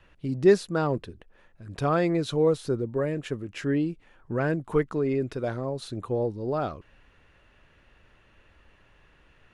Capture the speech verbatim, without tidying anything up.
He dismounted, and tying his horse to the branch of a tree, ran quickly into the house and called aloud.